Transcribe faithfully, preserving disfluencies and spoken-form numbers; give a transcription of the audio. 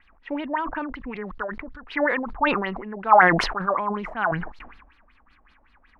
She had welcomed Peter, so took her pure appointment in the guards for her only son.